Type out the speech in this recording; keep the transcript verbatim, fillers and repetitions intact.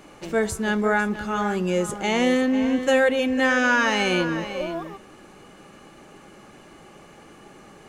First number I'm calling is N thirty-nine.